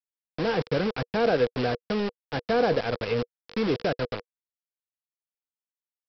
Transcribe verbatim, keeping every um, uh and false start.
na ashirin a tara da talatin a tara da arba'in shi ne sha takwas.